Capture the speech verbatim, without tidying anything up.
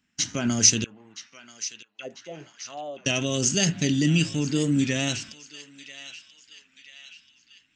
بنا شده بود و ده تا دوازده پله میخورد و میرفت.